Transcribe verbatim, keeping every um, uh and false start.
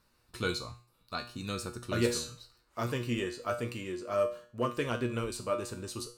closer. Like he knows how to close uh, yes. films. I think he is. I think he is. Uh, one thing I did notice about this, and this was